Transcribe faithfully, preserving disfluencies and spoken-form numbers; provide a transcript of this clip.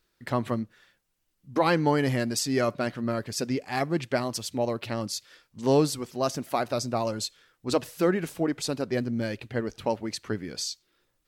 come from. Brian Moynihan, the C E O of Bank of America, said the average balance of smaller accounts, those with less than five thousand dollars, was up thirty to forty percent at the end of May compared with twelve weeks previous.